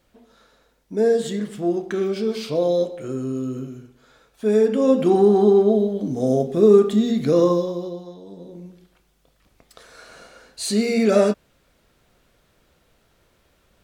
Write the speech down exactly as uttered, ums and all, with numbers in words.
Mais il faut que je chante. Fais dodo, mon petit gars. Si la